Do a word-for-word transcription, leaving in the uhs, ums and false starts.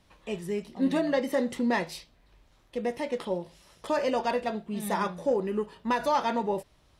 Exactly. Ntwe nna di san too much. Ke betha ke tlo. Tlo elo ka re tla nkuisa a khone lo matso a ka no bof.